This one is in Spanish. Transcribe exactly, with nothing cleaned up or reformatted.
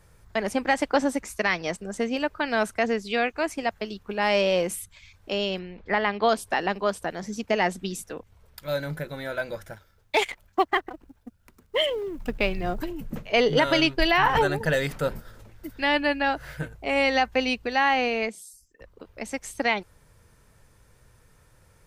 Bueno, siempre hace cosas extrañas. No sé si lo conozcas, es Yorgos y la película es em, La Langosta, Langosta. No sé si te la has visto. Oh, nunca he comido langosta. Ok, no. El- la No, en película, verdad nunca la he visto. no, no, no. Eh, la película es, es extraña.